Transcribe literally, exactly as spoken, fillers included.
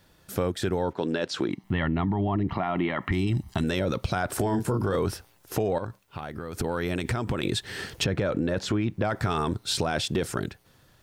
Folks at Oracle NetSuite. They are number one in cloud E R P, and they are the platform for growth for high growth oriented companies. Check out netsuite dot com slash different.